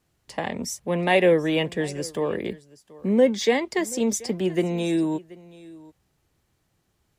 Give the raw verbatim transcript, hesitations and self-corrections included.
times when Mido re-enters the story. Magenta seems to be the new